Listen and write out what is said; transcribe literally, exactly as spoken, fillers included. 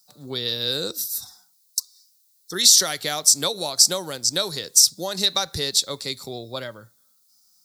with three strikeouts, no walks, no runs, no hits, one hit by pitch. Okay, cool, whatever.